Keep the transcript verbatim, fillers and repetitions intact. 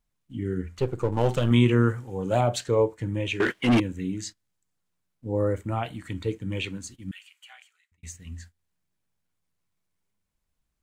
Your typical multimeter or lab scope can measure any of these, or if not, you can take the measurements that you make and calculate these things.